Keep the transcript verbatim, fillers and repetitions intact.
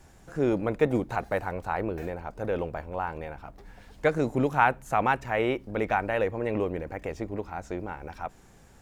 คือมันก็อยู่ถัดไปทางซ้ายมือเนี่ยนะครับถ้าเดินลงไปข้างล่างเนี่ยนะครับก็คือคุณลูกค้าสามารถใช้บริการได้เลยเพราะมันยังรวมอยู่ในแพ็กเกจที่คุณลูกค้าซื้อมานะครับ